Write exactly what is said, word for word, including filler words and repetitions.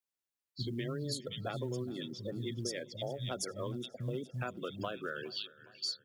Sumerians, Babylonians, and Edomites all had their own clay tablet libraries.